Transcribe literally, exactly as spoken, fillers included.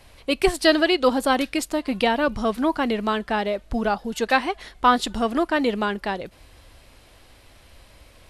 इक्कीस जनवरी दो हज़ार इक्कीस तक ग्यारह भवनों का निर्माण कार्य पूरा हो चुका है। पांच भवनों का निर्माण कार्य